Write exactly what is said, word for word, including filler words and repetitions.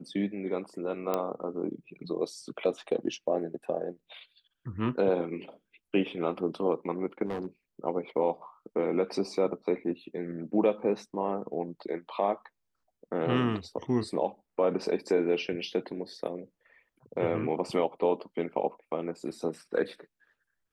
Süden, die ganzen Länder, also sowas, so Klassiker wie Spanien, Italien, Mhm. ähm, Griechenland und so hat man mitgenommen. Aber ich war auch äh, letztes Jahr tatsächlich in Budapest mal und in Prag. Ähm, Hm, das war, das cool. sind auch beides echt sehr, sehr schöne Städte, muss ich sagen. Ähm, Mhm. und was mir auch dort auf jeden Fall aufgefallen ist, ist, dass es echt